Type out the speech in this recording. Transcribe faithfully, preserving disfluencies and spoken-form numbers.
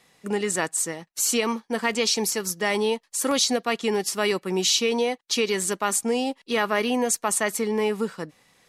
Сигнализация. Всем, находящимся в здании, срочно покинуть свое помещение через запасные и аварийно-спасательные выходы.